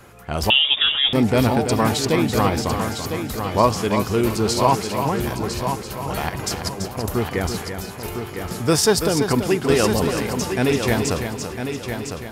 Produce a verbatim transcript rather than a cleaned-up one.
has all the benefits of our Stay Dry sauce. Plus, it includes a soft plant proof gas. The system completely eliminates any chance of